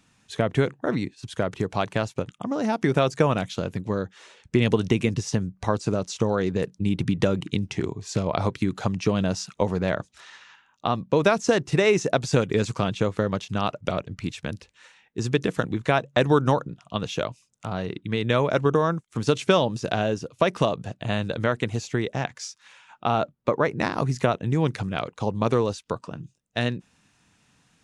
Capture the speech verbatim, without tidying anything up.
subscribe to it wherever you subscribe to your podcast. But I'm really happy with how it's going, actually. I think we're being able to dig into some parts of that story that need to be dug into. So I hope you come join us over there. Um, but with that said, today's episode of the Ezra Klein Show, very much not about impeachment, is a bit different. We've got Edward Norton on the show. Uh, you may know Edward Norton from such films as Fight Club and American History X. Uh, but right now, he's got a new one coming out called Motherless Brooklyn. And